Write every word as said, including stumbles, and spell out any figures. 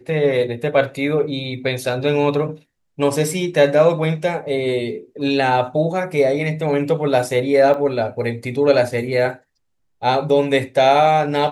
este, de este partido y pensando en otro, no sé si te has dado cuenta eh, la puja que hay en este momento por la Serie A, por la, por el título de la Serie A, ah, donde está Napoli.